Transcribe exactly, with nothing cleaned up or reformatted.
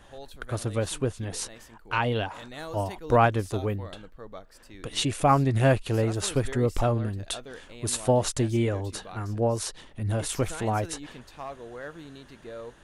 because of her swiftness, Ayla, or Bride of the Wind. But she found in Hercules a swifter opponent, was forced to yield, and was, in her swift flight,